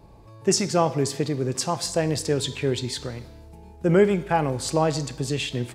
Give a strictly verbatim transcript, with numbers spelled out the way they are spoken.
This example is fitted with a tough stainless steel security screen. The moving panel slides into position in